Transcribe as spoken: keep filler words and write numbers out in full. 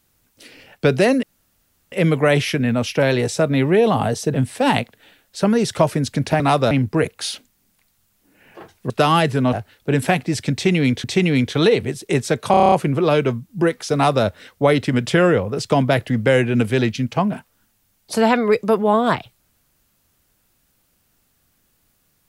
But then immigration in Australia suddenly realised that, in fact, some of these coffins contain other bricks. Died, and but in fact is continuing continuing to live. It's it's a coffin load of bricks and other weighty material that's gone back to be buried in a village in Tonga. So they haven't, re- but why?